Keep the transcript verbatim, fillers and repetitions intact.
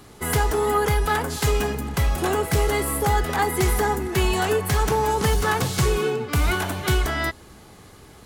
صبور منشی تو رو فرستاد عزیزم بیایی تمام منشی